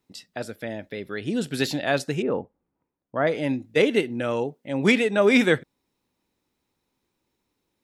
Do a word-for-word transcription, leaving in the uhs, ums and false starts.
as a fan favorite. He was positioned as the heel, right? And they didn't know, and we didn't know either.